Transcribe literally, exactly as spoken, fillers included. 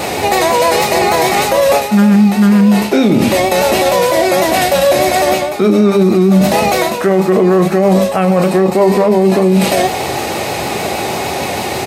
Ooh. Ooh. Grow, grow, grow, grow. I want to grow, grow, grow, grow, grow.